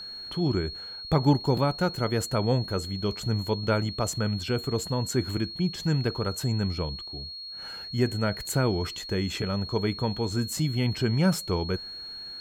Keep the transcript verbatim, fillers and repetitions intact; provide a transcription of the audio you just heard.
Tury. Pagórkowata, trawiasta łąka z widocznym w oddali pasmem drzew rosnących w rytmicznym, dekoracyjnym rządku. Jednak całość tej sielankowej kompozycji wieńczy miasto obecne.